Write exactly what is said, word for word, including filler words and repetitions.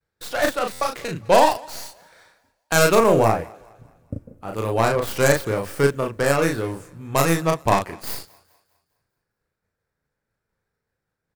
Stressed a fucking box. And I don't know why. I don't know why we're stressed. We have food in our bellies, we have money in our pockets.